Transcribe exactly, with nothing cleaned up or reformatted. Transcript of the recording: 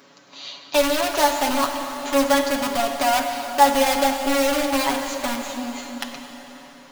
A new drugs are not proven to be better, but they are definitely more expensive.